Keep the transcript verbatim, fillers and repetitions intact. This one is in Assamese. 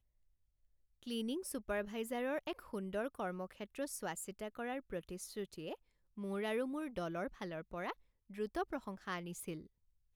ক্লিনিং ছুপাৰভাইজাৰৰ এক সুন্দৰ কৰ্মক্ষেত্ৰ চোৱাচিতা কৰাৰ প্ৰতিশ্ৰুতিয়ে মোৰ আৰু মোৰ দলৰ ফালৰ পৰা দ্ৰুত প্ৰশংসা আনিছিল।